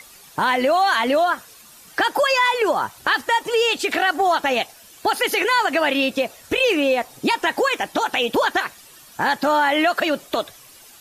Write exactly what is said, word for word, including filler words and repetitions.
Алло, алло. Какое алло? Автоответчик работает. После сигнала говорите: привет, я такой-то, то-то и то-то. А то алёкают тут.